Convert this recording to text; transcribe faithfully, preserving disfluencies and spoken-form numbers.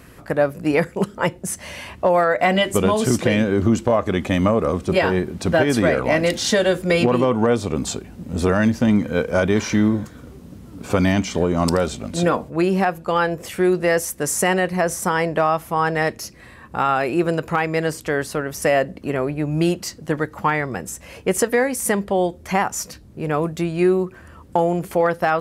of the airlines, or and it's but it's mostly who came, whose pocket it came out of to yeah, pay to pay the right. airlines. And it should have maybe. What about residency? Is there anything at issue financially on residency? No, we have gone through this. The Senate has signed off on it. Uh, even the Prime Minister sort of said, you know, you meet the requirements. It's a very simple test. You know, do you own four thousand